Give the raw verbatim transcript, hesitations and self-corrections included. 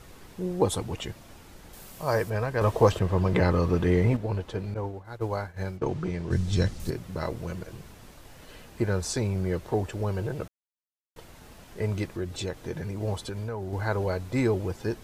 What's up with you? Alright, man, I got a question from a guy the other day, and he wanted to know, how do I handle being rejected by women? He done seen me approach women in the and get rejected, and he wants to know, how do I deal with it